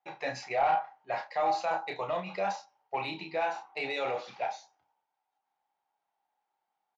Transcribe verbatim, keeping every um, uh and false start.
intensidad las causas económicas, políticas e ideológicas.